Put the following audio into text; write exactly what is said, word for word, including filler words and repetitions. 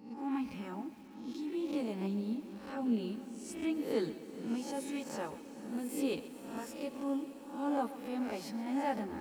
गु मायथाइयाव गिबि गेलेनायनि थावनि स्प्रिं हिल मैसाचुसेट्सआव मोनसे बास्केटबल हल अफ फेम गायसननाय जादोंमोन।